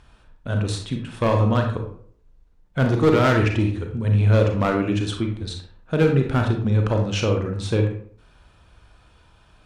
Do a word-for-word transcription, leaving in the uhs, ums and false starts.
and astute Father Michael, and the good Irish deacon, when he heard of my religious weakness, had only patted me upon the shoulder and said,